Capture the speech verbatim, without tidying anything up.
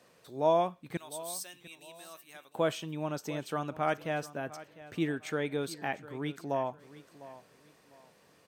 law. You can also send me an email if you have a question you want us to answer on the podcast. That's Peter Tragos at Greek Law.